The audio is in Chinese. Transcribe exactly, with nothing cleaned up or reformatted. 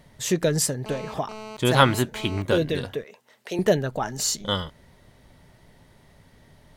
去跟神对话，就是他们是平等的，对对对，平等的关系。嗯。